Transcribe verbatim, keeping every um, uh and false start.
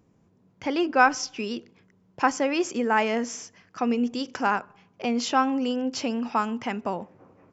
Telegraph Street Pasir Ris Elias Community Club and Shuang Lin Cheng Huang Temple